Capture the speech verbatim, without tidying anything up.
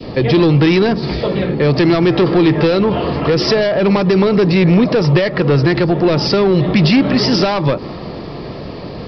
de Londrina, é o terminal metropolitano. Essa era uma demanda de muitas décadas, né, que a população pedia e precisava.